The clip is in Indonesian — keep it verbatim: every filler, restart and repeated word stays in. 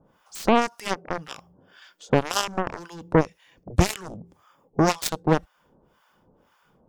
setiap Anda selama Anda belum uang setiap